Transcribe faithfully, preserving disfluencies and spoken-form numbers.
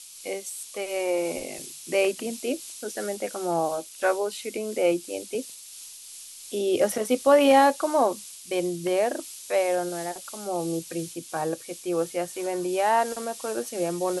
este, de A T and T, justamente como troubleshooting de A T and T. Y, o sea, sí podía como vender, pero no era como mi principal objetivo. O sea, si vendía, no me acuerdo si habían bonos